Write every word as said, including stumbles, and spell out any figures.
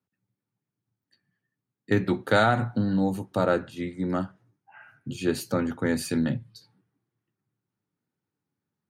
Educar um novo paradigma de gestão de conhecimento.